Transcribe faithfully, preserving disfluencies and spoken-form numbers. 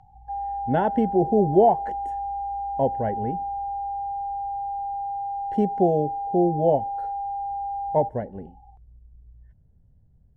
Not people who walked uprightly. People who walk uprightly.